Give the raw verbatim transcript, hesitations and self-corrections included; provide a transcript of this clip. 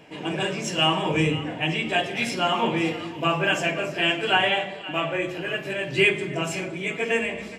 Uncle जी सलाम होवे है जी, चाची जी सलाम होवे। बाबे ने साइकिल स्टैंड ते लाया, बाबे ने थले थले जेब चो दस रुपये कड्ढे ने,